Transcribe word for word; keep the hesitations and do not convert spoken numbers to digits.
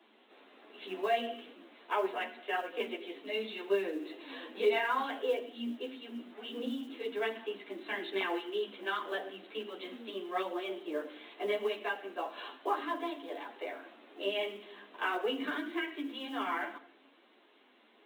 If you wait, I always like to tell the kids, if you snooze, you lose. You know, if you, if you, we need to address these concerns now. We need to not let these people just steamroll in here and then wake up and go, well, how'd that get out there? And uh, we contacted D N R.